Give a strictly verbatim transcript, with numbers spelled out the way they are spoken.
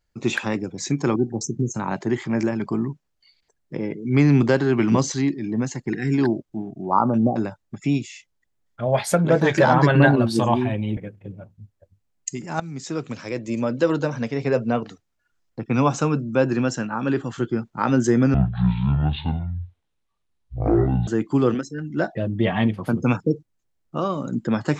قلتش حاجه، بس انت لو جيت بصيت مثلا على تاريخ النادي الاهلي كله، آه، مين المدرب المصري اللي مسك الاهلي و... و... وعمل نقله؟ مفيش. هو حسام لكن بدري كان هتلاقي عندك عمل نقله مانويل بصراحه جوزيه. يعني بجد كده. يا عم سيبك من الحاجات دي، ما الدوري ده ما احنا كده كده بناخده. لكن هو حسام البدري مثلا عمل ايه في افريقيا؟ عمل زي مانويل جوزيه مثلا، عمل زي كولر مثلا؟ لا. كان بيعاني في فانت افريقيا. محتاج، اه انت محتاج